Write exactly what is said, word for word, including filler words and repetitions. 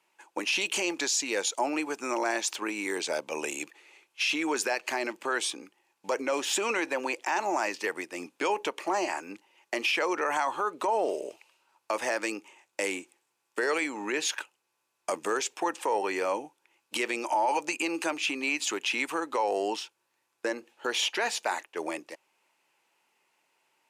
When she came to see us only within the last three years, I believe, she was that kind of person. But no sooner than we analyzed everything, built a plan, and showed her how her goal of having a fairly risk-averse portfolio, giving all of the income she needs to achieve her goals, then her stress factor went down.